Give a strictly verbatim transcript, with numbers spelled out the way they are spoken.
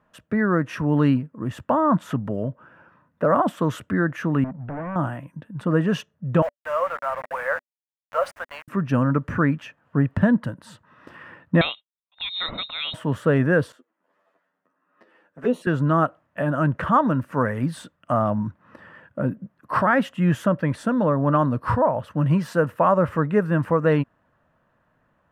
spiritually responsible, they're also spiritually blind. And so they just don't know, they're not aware. Thus the need for Jonah to preach repentance. Now, I'll also say this. This is not an uncommon phrase. Um, uh, Christ used something similar when on the cross, when he said, Father, forgive them, for they